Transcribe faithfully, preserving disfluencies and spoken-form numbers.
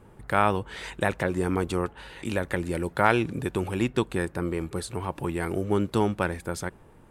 la alcaldía mayor y la alcaldía local de Tunjuelito, que también pues nos apoyan un montón para estas actividades.